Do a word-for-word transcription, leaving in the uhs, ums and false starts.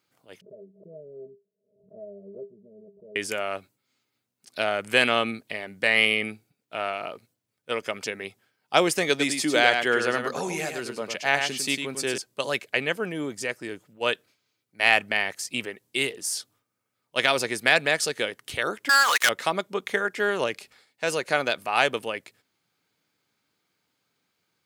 like is uh, uh, Venom and Bane. Uh, it'll come to me. I always think of these, these two, two actors. actors. I remember, oh yeah, there's, there's a bunch, bunch of action, action sequences, sequences, but like I never knew exactly like what Mad Max even is. Like I was like, is Mad Max like a character, like a comic book character? Like has like kind of that vibe of like